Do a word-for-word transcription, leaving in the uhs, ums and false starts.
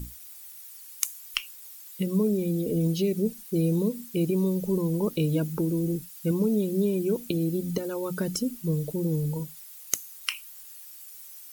Emmunyeenye enjeru emu eri mu nkulungo eya bbululu. Emmunyeenye eyo eri ddala wakati mu nkulungo.